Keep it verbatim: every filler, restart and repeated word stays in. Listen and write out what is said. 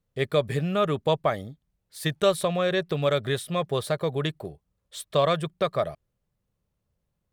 ଏକ ଭିନ୍ନ ରୂପ ପାଇଁ, ଶୀତ ସମୟରେ ତୁମର ଗ୍ରୀଷ୍ମ ପୋଷାକଗୁଡ଼ିକୁ ସ୍ତରଯୁକ୍ତ କର ।